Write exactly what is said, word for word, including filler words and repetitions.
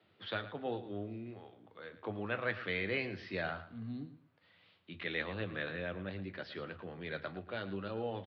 usar como un, eh, como una referencia Ujú. y que lejos de en vez de dar unas indicaciones como, mira, están buscando una voz